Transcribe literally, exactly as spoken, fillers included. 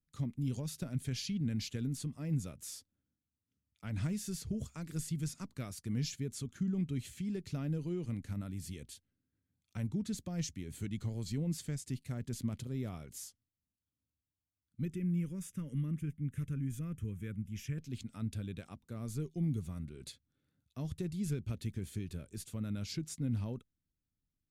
kommt Niroster an verschiedenen Stellen zum Einsatz. Ein heißes, hochaggressives Abgasgemisch wird zur Kühlung durch viele kleine Röhren kanalisiert. Ein gutes Beispiel für die Korrosionsfestigkeit des Materials. Mit dem Niroster ummantelten Katalysator werden die schädlichen Anteile der Abgase umgewandelt. Auch der Dieselpartikelfilter ist von einer schützenden Haut